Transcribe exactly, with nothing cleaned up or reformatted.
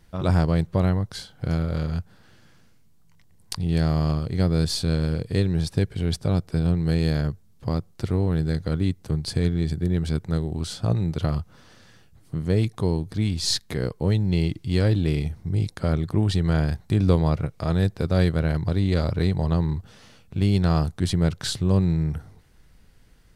läheb ainult paremaks. Ja igatahes eelmisest episoodist alates on meie patroonidega liitunud sellised inimesed nagu Sandra, Veiko Kriisk, Onni Jalli, Miikael Kruusimäe, Tildomar, Anette Taivere, Maria, Reimo Namm, Liina, Küsimärk Slon,